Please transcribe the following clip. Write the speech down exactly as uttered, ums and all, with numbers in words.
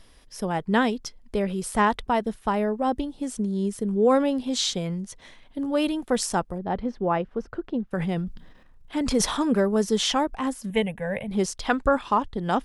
So at night, there he sat by the fire rubbing his knees and warming his shins and waiting for supper that his wife was cooking for him. And his hunger was as sharp as vinegar and his temper hot enough